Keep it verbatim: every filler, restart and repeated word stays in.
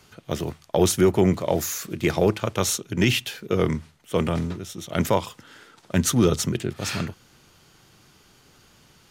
Also Auswirkung auf die Haut hat das nicht, ähm, sondern es ist einfach ein Zusatzmittel, was man noch.